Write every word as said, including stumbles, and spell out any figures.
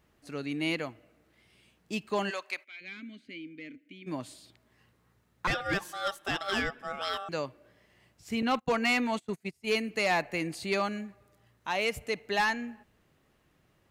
nuestro dinero y con lo que pagamos e invertimos, si no ponemos suficiente atención a este plan,